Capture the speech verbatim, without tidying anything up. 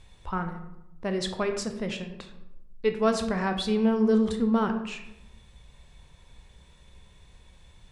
Pane, that is quite sufficient. It was perhaps even a little too much.